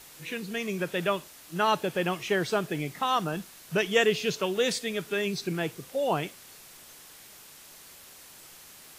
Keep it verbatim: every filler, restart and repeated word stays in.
meaning that they don't, not that they don't share something in common, but yet it's just a listing of things to make the point.